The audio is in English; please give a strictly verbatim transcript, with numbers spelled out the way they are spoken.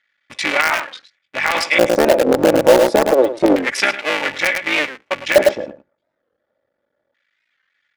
two hours. The House and the Senate will then vote separately to accept or reject the objection.